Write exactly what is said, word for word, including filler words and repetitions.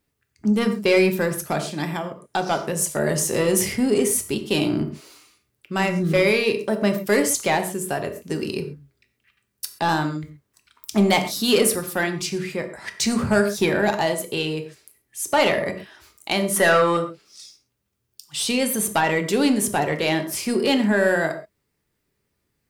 The very first question I have about this verse is, who is speaking? My very, like my first guess is that it's Louis. Um, and that he is referring to her, to her here as a spider. And so she is the spider doing the spider dance, who in her